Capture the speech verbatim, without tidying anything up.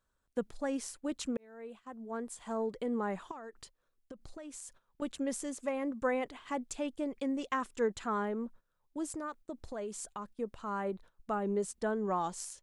the place which Mary had once held in my heart, the place which Missus Van Brandt had taken in the aftertime, was not the place occupied by Miss Dunross.